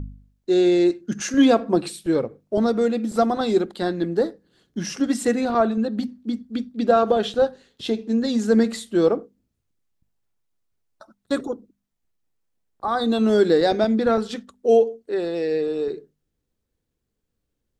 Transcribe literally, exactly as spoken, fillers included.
e, üçlü yapmak istiyorum. Ona böyle bir zaman ayırıp kendimde üçlü bir seri halinde bit bit bit bir daha başla şeklinde izlemek istiyorum. Tek o, aynen öyle. Yani ben birazcık o e,